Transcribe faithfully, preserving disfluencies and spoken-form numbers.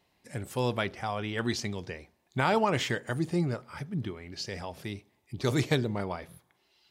and full of vitality every single day. Now I want to share everything that I've been doing to stay healthy until the end of my life.